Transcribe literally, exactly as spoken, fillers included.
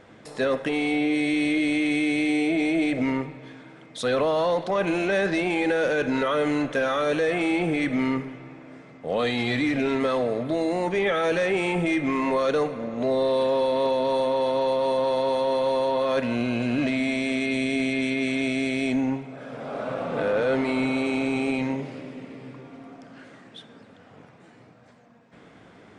استقيم صراط الذين أنعمت عليهم غير المغضوب عليهم ولا الضالين آمين.